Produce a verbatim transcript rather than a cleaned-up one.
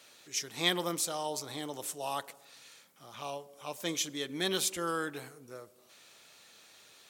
should handle themselves and handle the flock, uh, how, how things should be administered, the